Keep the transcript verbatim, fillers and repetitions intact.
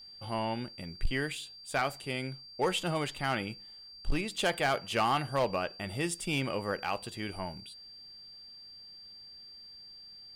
home in Pierce, South King, or Snohomish County, please check out John Hurlbut and his team over at Altitude Homes.